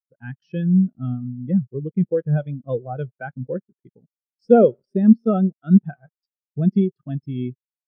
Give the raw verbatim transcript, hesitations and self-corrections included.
action. Um, yeah, we're looking forward to having a lot of back and forth with people. So Samsung Unpacked twenty twenty